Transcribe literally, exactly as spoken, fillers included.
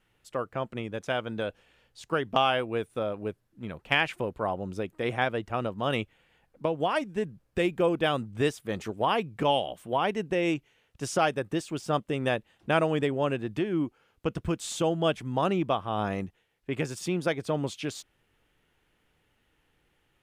start company that's having to scrape by with uh, with you know cash flow problems. Like they have a ton of money, but why did they go down this venture? Why golf? Why did they decide that this was something that not only they wanted to do, but to put so much money behind? Because it seems like it's almost just